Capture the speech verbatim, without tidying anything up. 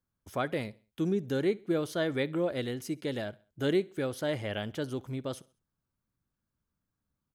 फाटें, तुमी दरेक वेवसाय वेगळो एल.एल.सी. केल्यार, दरेक वेवसाय हेरांच्या जोखमीपासून